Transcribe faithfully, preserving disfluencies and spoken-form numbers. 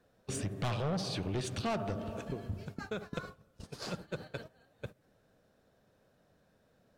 Ses parents sur l'estrade.